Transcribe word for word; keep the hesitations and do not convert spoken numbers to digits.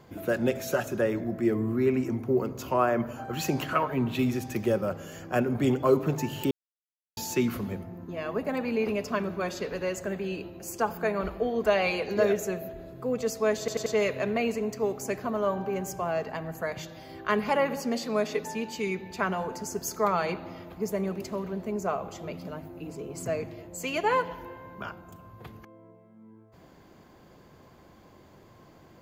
That next Saturday will be a really important time of just encountering Jesus together and being open to hear and see from him. Yeah, we're going to be leading a time of worship where there's going to be stuff going on all day, loads yeah. of gorgeous worship, amazing talks, so come along, be inspired and refreshed. And head over to Mission Worship's YouTube channel to subscribe, because then you'll be told when things are, which will make your life easy. So see you there. Bye.